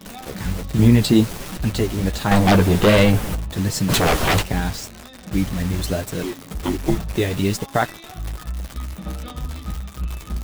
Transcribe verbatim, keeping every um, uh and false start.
community and taking the time out of your day to listen to our podcast, read my newsletter. The idea is to practice.